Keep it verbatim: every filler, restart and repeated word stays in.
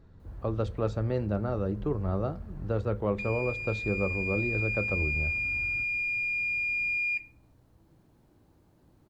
El desplaçament d'anada i tornada des de qualsevol estació de Rodalies de Catalunya.